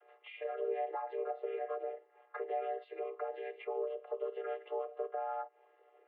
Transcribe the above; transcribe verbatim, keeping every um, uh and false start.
샤루의 나중가 쓰려거든 그대는 지금까지 좋은 포도주를 두었도다.